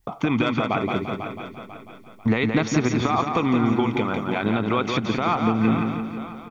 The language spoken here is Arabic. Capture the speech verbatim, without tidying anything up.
مدافع بعد كده لقيت نفسي في الدفاع اكتر من الجول كمان. يعني انا دلوقتي في الدفاع من